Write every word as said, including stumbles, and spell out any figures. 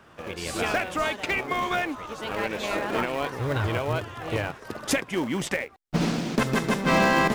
That's right, keep moving! You, you know what? You know what? Yeah. Except you, you stay.